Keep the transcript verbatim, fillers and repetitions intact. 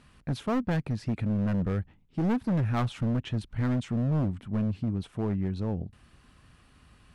As far back as he can remember, he lived in a house from which his parents removed when he was four years old.